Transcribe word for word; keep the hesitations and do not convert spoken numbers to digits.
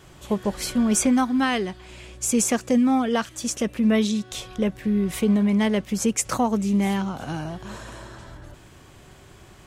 proportion. Et c'est normal. C'est certainement l'artiste la plus magique, la plus phénoménale, la plus extraordinaire. Euh,